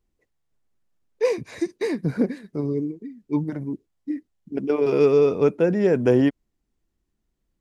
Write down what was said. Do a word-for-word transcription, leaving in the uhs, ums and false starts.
वो फिर मतलब होता नहीं है दही